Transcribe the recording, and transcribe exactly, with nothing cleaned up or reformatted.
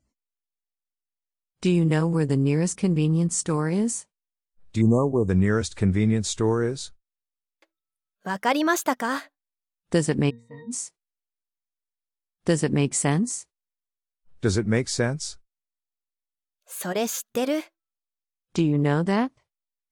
Do you know where the nearest convenience store is? Do you know where the nearest convenience store is? わかりましたか? Does it make sense? Does it make sense? Does it make sense? それ知ってる? Do you know that?